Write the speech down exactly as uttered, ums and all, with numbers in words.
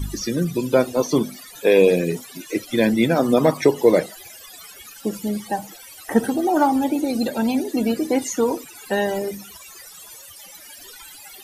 kitlesinin bundan nasıl e, etkilendiğini anlamak çok kolay. Kesinlikle. Katılım oranları ile ilgili önemli bir veri de şu, e,